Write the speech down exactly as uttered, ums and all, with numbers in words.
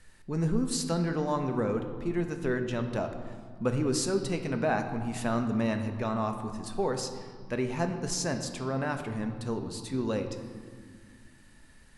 When the hoofs thundered along the road, Peter the Third jumped up, but he was so taken aback when he found the man had gone off with his horse that he hadn't the sense to run after him till it was too late.